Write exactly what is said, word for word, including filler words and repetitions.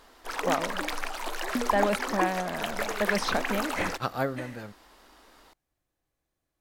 Wow, that was uh, that was shocking. I, I remember